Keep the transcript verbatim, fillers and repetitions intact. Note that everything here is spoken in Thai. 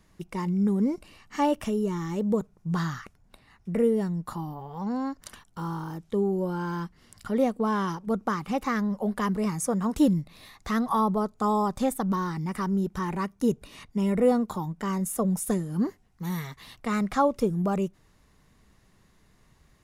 มีการหนุนให้ขยายบทบาทเรื่องของเอ่อตัวเขาเรียกว่าบทบาทให้ทางองค์การบริหารส่วนท้องถิ่นทั้งอบต.เทศบาลนะคะมีภารกิจในเรื่องของการส่งเสริมการเข้าถึงบริ